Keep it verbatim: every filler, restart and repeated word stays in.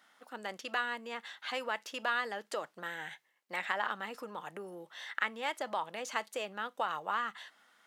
ความดันที่บ้านเนี่ยให้วัดที่บ้านแล้วจดมานะคะแล้วเอามาให้คุณหมอดูอันนี้จะบอกได้ชัดเจนมากกว่าว่า